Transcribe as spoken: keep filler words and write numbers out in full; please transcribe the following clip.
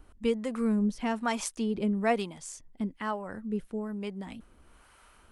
Bid the grooms have my steed in readiness an hour before midnight.